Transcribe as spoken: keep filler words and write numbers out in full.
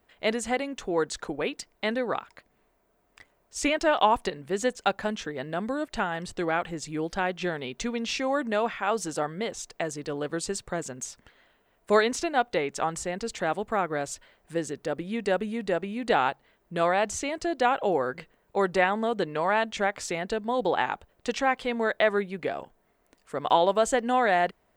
and is heading towards Kuwait and Iraq. Santa often visits a country a number of times throughout his Yuletide journey to ensure no houses are missed as he delivers his presents. For instant updates on Santa's travel progress, visit w w w dot norad santa dot org or download the NORAD Track Santa mobile app to track him wherever you go. From all of us at NORAD,